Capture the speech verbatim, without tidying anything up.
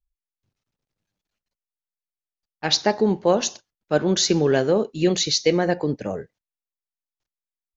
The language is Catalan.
Està compost per un simulador i un sistema de control.